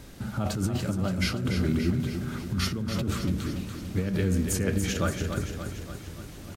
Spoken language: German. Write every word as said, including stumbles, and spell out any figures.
hatte sich an seine Schulter gelehnt und schlummerte friedlich, während er sie zärtlich streichelte.